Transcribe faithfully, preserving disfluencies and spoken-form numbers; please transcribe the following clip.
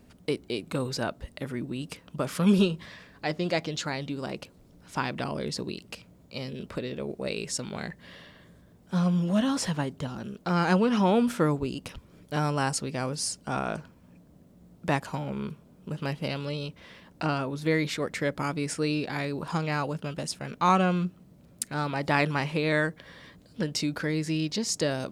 it, it goes up every week. But for me, I think I can try and do like five dollars a week and put it away somewhere. Um, what else have I done? Uh, I went home for a week. Uh, last week I was uh, back home with my family. Uh, it was a very short trip, obviously. I hung out with my best friend, Autumn. Um, I dyed my hair. Nothing too crazy. Just uh,